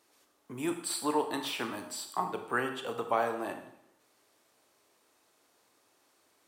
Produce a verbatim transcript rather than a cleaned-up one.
Mutes little instruments on the bridge of the violin.